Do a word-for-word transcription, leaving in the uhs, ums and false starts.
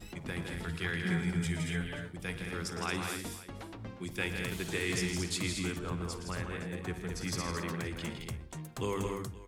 We thank you for Gary Gilliam Junior We thank you for his life. We thank you for the days in which he's lived on this planet and the difference he's already making. Lord, Lord,